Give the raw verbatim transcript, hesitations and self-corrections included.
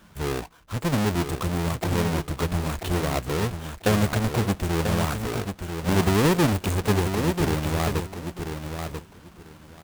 hatarĩ mũthutũkanio wa kũheana ũtungata wa kĩwatho ona kana kũgitĩrwo nĩ watho. Mũndũ wothe nĩ kĩhoto gĩa kũgitĩrwo nĩ watho.